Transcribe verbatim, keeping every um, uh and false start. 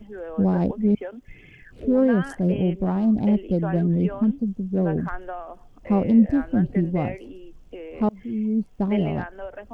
Why, curiously, O'Brien acted when we hunted the road, how indifferent he was, how he used dialogue.